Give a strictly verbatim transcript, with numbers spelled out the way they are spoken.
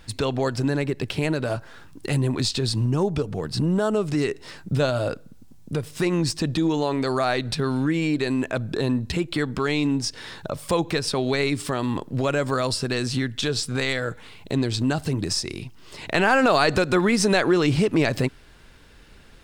billboards, and then I get to Canada and it was just no billboards, none of the the the things to do along the ride, to read and uh, and take your brain's uh, focus away from whatever else it is. You're just there and there's nothing to see. And I don't know, I the, the reason that really hit me, I think,